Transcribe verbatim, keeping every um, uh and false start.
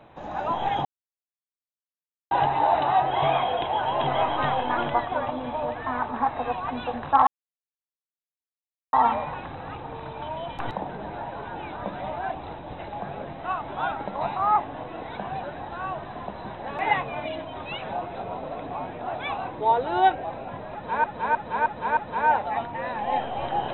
หัวเลื่อน